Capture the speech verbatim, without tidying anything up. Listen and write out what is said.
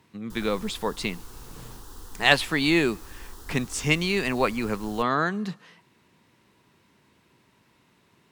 Let me go verse fourteen. As for you, continue in what you have learned